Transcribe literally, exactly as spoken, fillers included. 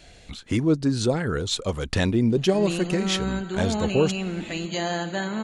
He was desirous of attending the jollification as the horse